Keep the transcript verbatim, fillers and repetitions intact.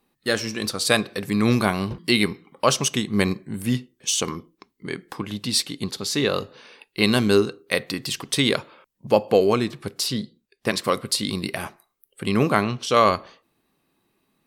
Jeg synes, det er interessant, at vi nogle gange, ikke os måske, men vi som politisk interesserede, ender med at diskutere, hvor borgerligt et parti Dansk Folkeparti egentlig er. Fordi nogle gange, så